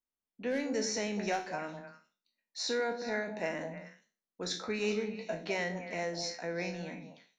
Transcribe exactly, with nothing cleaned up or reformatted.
During the same Yakam, Suraparapan was created again as Iranian.